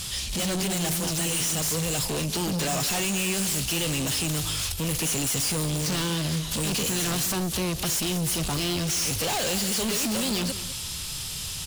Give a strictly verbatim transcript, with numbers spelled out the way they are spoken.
ya no tienen la fortaleza pues de la juventud. Trabajar en ellos requiere, me imagino, una especialización. Claro, hay que tener bastante paciencia con ellos. Claro, esos son niños.